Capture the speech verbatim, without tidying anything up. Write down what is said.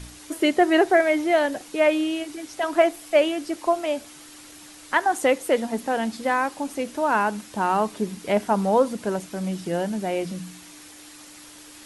Cita vira parmegiana. E aí a gente tem um receio de comer. A não ser que seja um restaurante já conceituado, tal, que é famoso pelas parmegianas, aí a gente